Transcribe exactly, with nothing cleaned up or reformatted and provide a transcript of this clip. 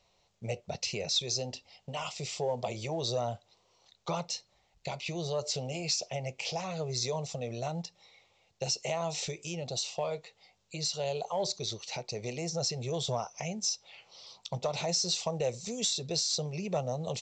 mit Matthias. Wir sind nach wie vor bei Josua. Gott gab Josua zunächst eine klare Vision von dem Land, das er für ihn und das Volk Israel ausgesucht hatte. Wir lesen das in Josua eins und dort heißt es, von der Wüste bis zum Libanon und